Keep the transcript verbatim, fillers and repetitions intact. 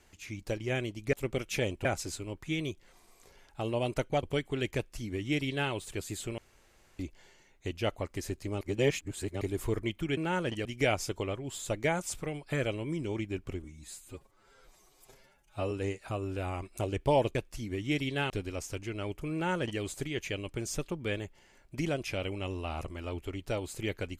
italiani di quattro per cento, le case sono pieni al novantaquattro per cento, poi quelle cattive. Ieri in Austria si sono e già qualche settimana che le forniture di gas con la russa Gazprom erano minori del previsto. Alle, alla, alle porte attive ieri in Austria della stagione autunnale gli austriaci hanno pensato bene di lanciare un allarme. L'autorità austriaca di